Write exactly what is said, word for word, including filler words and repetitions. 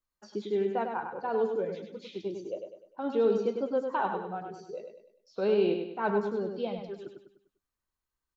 其实在法国大多数人是不吃这些，他们只有一些特色菜会用到这些，所以大多数的店就是